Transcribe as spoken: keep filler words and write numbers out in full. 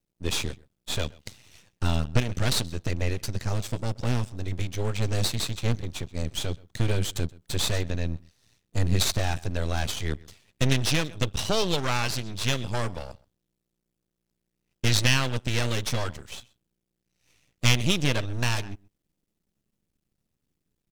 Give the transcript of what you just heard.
this year. So, uh, but impressive that they made it to the college football playoff and then he beat Georgia in the S E C championship game. So kudos to, to Saban and, and his staff in their last year. And then Jim, the polarizing Jim Harbaugh is now with the L A Chargers. And he did a mag